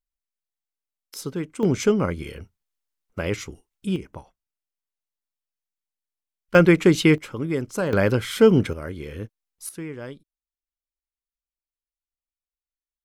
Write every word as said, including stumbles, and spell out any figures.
此对众生而言，乃属业报；但对这些成愿再来的圣者而言，虽然